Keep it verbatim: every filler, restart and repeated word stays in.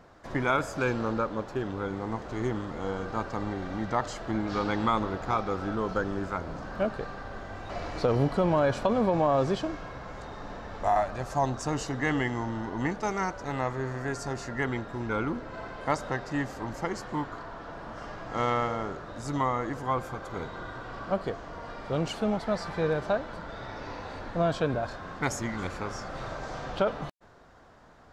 viel auslehnen an dat Mathema, weil dann noch daheim äh, dat dann wie Dach spielen oder eng andere Kader wie nur beim Event. Okay. So, wo können wir euch finden, wo wir sichern? Bah, der fand Social Gaming um, um Internet und w w w punkt social gaming punkt d l, respektiv um Facebook äh, sind wir überall vertreten. Okay. Dann vielen Dank für die Zeit und einen schönen Tag. Merci, gleich. Ciao.